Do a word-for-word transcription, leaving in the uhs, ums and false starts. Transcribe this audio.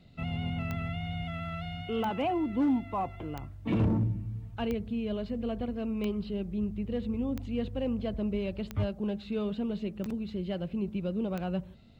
La veu d'un poble. Ara aquí a les set de la tarda menys vint-i-tres minuts i esperem ja també aquesta connexió, sembla ser que pugui ser ja definitiva d'una vegada